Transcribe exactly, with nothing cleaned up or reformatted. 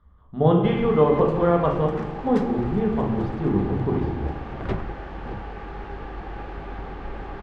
মন্দিৰটো দৰ্শন কৰাৰ পাছত মই গভীৰ সন্তুষ্টি অনুভৱ কৰিছিলোঁ।